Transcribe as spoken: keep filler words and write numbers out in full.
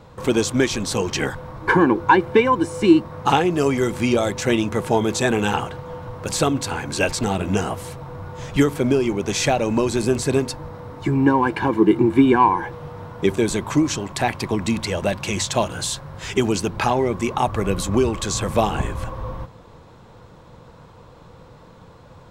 For this mission, soldier. Colonel, I fail to see... I know your V R training performance in and out, but sometimes that's not enough. You're familiar with the Shadow Moses incident? You know I covered it in V R. If there's a crucial tactical detail that case taught us, it was the power of the operative's will to survive.